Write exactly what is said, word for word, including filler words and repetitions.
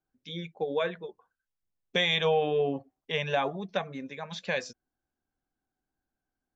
tico o algo, pero en la U también digamos que a veces